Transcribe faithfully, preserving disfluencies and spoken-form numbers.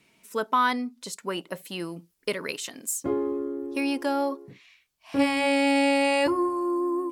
flip on, just wait a few iterations. Here you go. Hey, ooh.